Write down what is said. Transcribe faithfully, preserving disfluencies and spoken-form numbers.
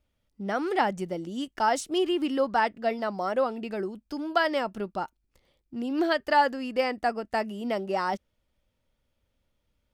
ನಮ್ ರಾಜ್ಯದಲ್ಲಿ ಕಾಶ್ಮೀರಿ ವಿಲ್ಲೋ ಬ್ಯಾಟ್‌ಗಳ್ನ ಮಾರೋ ಅಂಗ್ಡಿಗಳು ತುಂಬಾನೇ ಅಪ್ರೂಪ. ನಿಮ್ಹತ್ರ ಅದು ಇದೆ ಅಂತ ಗೊತ್ತಾಗಿ ನಂಗೆ ಆಶ್ಚರ್ಯ ಆಯ್ತು.